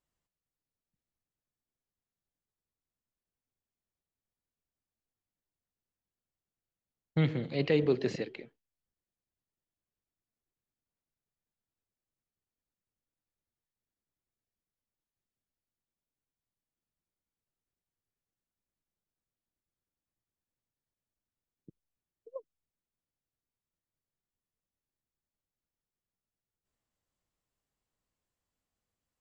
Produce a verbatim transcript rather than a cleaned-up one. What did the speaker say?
হুম হুম, এটাই বলতেছি আর কি।